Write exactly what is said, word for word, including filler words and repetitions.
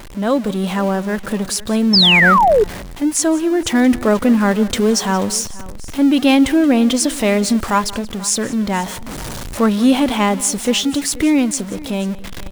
Nobody, however, could explain the matter, and so he returned broken-hearted to his house, and began to arrange his affairs in prospect of certain death, for he had had sufficient experience of the king